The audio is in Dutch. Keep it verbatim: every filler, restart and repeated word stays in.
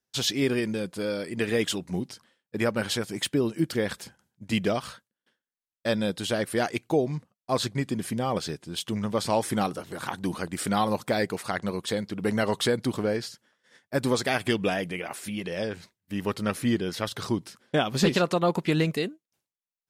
eens eerder in, het, uh, in de reeks ontmoet. En die had mij gezegd, ik speel in Utrecht die dag. En uh, toen zei ik van ja, ik kom als ik niet in de finale zit. Dus toen was de halve finale. Dacht ik, wat ga ik doen? Ga ik die finale nog kijken of ga ik naar Roxanne toe? Toen ben ik naar Roxanne toe geweest. En toen was ik eigenlijk heel blij. Ik denk, nou vierde hè. Wie wordt er nou vierde? Dat is hartstikke goed. Ja, maar zet je dat dan ook op je LinkedIn?